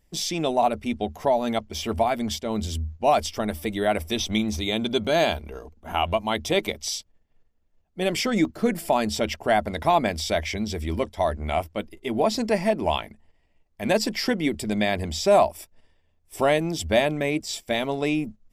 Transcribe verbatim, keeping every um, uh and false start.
Seen a lot of people crawling up the surviving Stones' butts trying to figure out if this means the end of the band, or how about my tickets? I mean, I'm sure you could find such crap in the comments sections if you looked hard enough, but it wasn't a headline. And that's a tribute to the man himself. Friends, bandmates, family,